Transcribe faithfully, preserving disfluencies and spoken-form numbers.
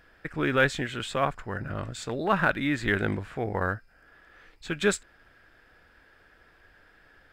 Particularly license your software now. It's a lot easier than before. So just